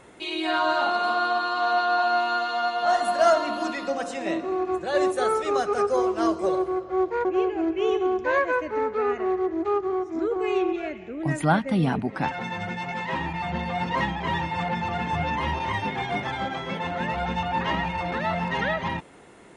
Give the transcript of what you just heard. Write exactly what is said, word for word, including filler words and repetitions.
Aj, zdrav mi budi domaćine. Zdravica svima tako naokolo. Vino piju dvadeset drugara. Sluga im je Dunav. Od Zlata jabuka.